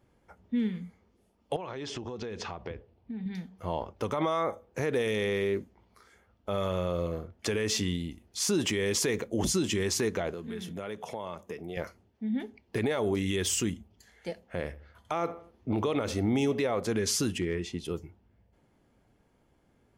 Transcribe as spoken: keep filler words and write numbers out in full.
嗯，我来去思考这个差别。嗯嗯，哦，就感觉迄个呃，一个是视觉世界，有视觉世界就袂顺咱咧看电影。嗯哼，电影有伊的水。对。嘿，啊，毋过若是瞄掉这个视觉的时阵，